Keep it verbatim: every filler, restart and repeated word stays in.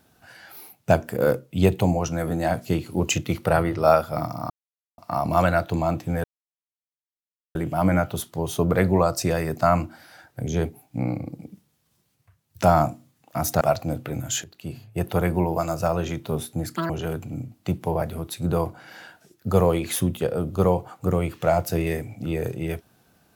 tak je to možné v nejakých určitých pravidlách a, a máme na to mantinely, máme na to spôsob, regulácia je tam, takže tá a stá partner pre nás všetkých. Je to regulovaná záležitosť, dnes môže typovať hocikdo, gro ich, súťa, gro, gro ich práce je, je, je